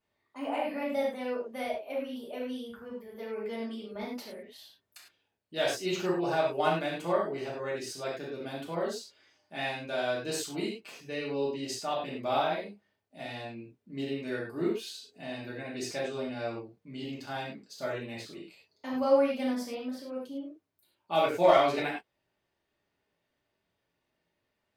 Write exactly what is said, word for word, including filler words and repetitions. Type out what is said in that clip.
I, I heard that there that every every group there were gonna be mentors. Yes, each group will have one mentor. We have already selected the mentors. And uh, this week, they will be stopping by and meeting their groups. And they're going to be scheduling a meeting time starting next week. And what were you going to say, Mister Joaquin? Oh, before, I was going to